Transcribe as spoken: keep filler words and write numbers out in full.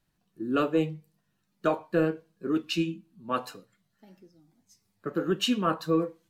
loving Doctor Ruchi Mathur. Thank you so much. Doctor Ruchi Mathur